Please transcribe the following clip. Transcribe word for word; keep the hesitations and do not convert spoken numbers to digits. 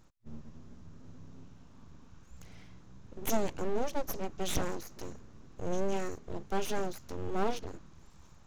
Джой, а можно тебя, пожалуйста? Меня, ну пожалуйста, можно?